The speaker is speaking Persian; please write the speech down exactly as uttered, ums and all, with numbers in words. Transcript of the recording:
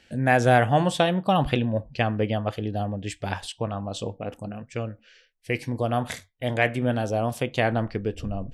نظرهامو سعی میکنم خیلی محکم بگم و خیلی در موردش بحث کنم و صحبت کنم، چون فکر میکنم انقدری به نظرام فکر کردم که بتونم